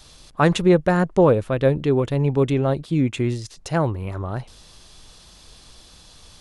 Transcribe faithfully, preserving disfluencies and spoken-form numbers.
I'm to be a bad boy if I don't do what anybody like you chooses to tell me, am I?